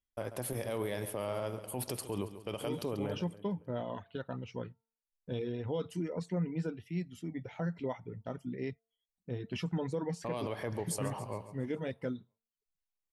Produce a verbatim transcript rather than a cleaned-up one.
تافه قوي يعني، فخفت ادخله، فدخلته بص، هو ولا انا ايه؟ شفته فاحكي لك عنه شويه. آه، هو دسوقي اصلا الميزه اللي فيه، دسوقي بيضحكك لوحده، انت عارف اللي ايه. آه، تشوف منظره بس كده اه انا بحبه تضحك من بصراحة، من اه. غير ما يتكلم.